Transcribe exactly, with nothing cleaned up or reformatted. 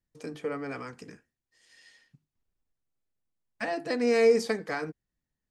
Enchúlame la máquina. Eh, tenía ahí su encanto.